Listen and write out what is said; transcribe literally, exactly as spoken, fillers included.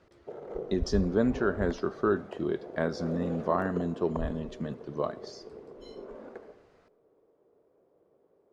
Its inventor has referred to it as an environmental management device.